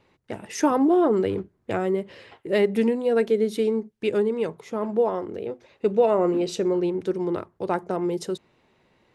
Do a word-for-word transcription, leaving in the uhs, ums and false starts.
Ya, şu an bu andayım. Yani, eee, dünün ya da geleceğin bir önemi yok. Şu an bu andayım ve bu anı yaşamalıyım durumuna odaklanmaya çalış